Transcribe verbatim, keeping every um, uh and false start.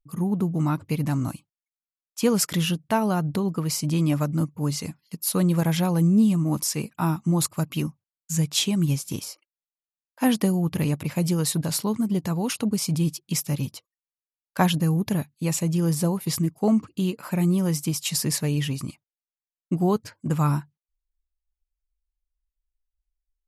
груду бумаг передо мной. Тело скрежетало от долгого сидения в одной позе. Лицо не выражало ни эмоций, а мозг вопил: «Зачем я здесь?». Каждое утро я приходила сюда словно для того, чтобы сидеть и стареть. Каждое утро я садилась за офисный комп и хранила здесь часы своей жизни. Год, два.